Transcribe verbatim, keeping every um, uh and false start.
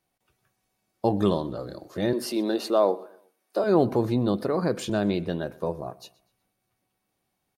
"Oglądał ją więc i myślał: to ją powinno trochę przynajmniej denerwować."